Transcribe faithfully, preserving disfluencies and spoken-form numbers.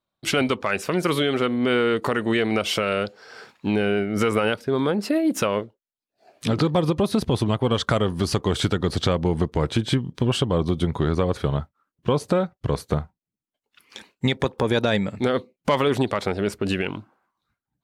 przylęt do państwa, więc rozumiem, że my korygujemy nasze zeznania w tym momencie i co? Ale to bardzo prosty sposób. Nakładasz karę w wysokości tego, co trzeba było wypłacić i proszę bardzo, dziękuję, załatwione. Proste? Proste. Nie podpowiadajmy. No, Paweł, już nie patrzę na ciebie z podziwiem.